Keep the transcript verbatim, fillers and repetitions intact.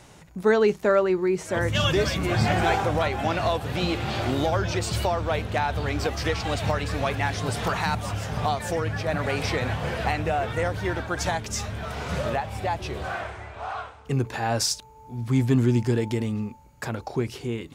really thoroughly researched. This is Unite the Right, one of the largest far-right gatherings of traditionalist parties and white nationalists, perhaps uh, for a generation. And uh, they're here to protect that statue. In the past, we've been really good at getting kind of quick hit